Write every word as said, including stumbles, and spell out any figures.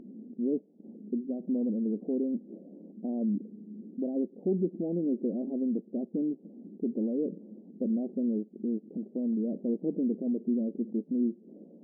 this exact moment in the recording. Um, what I was told this morning is they are having discussions to delay it, but nothing is, is confirmed yet. So I was hoping to come with you guys with this news